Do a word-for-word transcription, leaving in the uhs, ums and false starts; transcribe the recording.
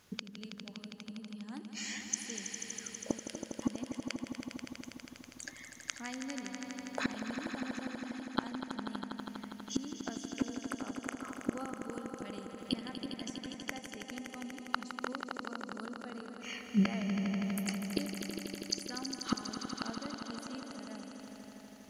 बहुत ही ध्यान से। फाइनली फाइनली का मतलब है अंत में। ही स्टोड अप, वह बोल पड़े। यहाँ पे स्पीक का सेकेंड फॉर्म है स्पोक, वह बोल पड़े। दैट इफ समहाउ, अगर किसी तरह